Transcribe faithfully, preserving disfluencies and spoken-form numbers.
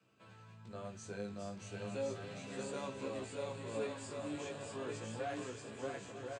Nonsense, nonsense. So, yourself, yourself, yourself, solution first, and rack, and rack, and rack.